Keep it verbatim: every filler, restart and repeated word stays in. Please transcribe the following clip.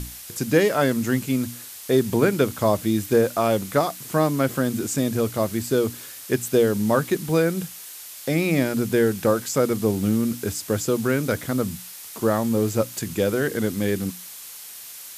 Today I am drinking a blend of coffees that I've got from my friends at Sandhill Coffee. So it's their Market Blend and their Dark Side of the Loon Espresso Blend. I kind of ground those up together and it made an